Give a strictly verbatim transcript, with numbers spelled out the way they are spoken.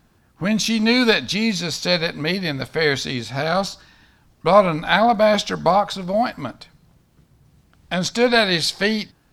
When she knew that Jesus sat at meat in the Pharisee's house, brought an alabaster box of ointment, and stood at his feet,